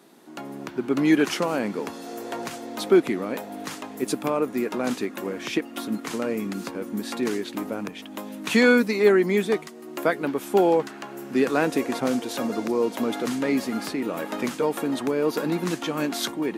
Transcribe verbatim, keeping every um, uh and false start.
The Bermuda Triangle. Spooky, right? It's a part of the Atlantic where ships and planes have mysteriously vanished. Cue the eerie music. Fact number four, the Atlantic is home to some of the world's most amazing sea life. Think dolphins, whales, and even the giant squid.